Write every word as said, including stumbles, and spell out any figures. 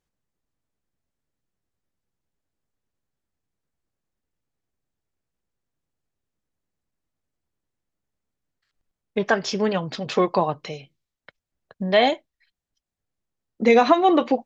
일단 기분이 엄청 좋을 것 같아. 근데 내가 한 번도 복,